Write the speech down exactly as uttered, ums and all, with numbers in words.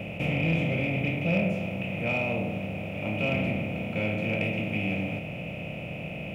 Yo, I'm trying to go to the A T P and